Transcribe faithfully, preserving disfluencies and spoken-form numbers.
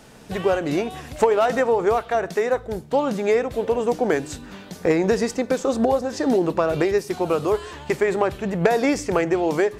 de Guaramirim foi lá e devolveu a carteira com todo o dinheiro, com todos os documentos. E ainda existem pessoas boas nesse mundo. Parabéns a esse cobrador que fez uma atitude belíssima em devolver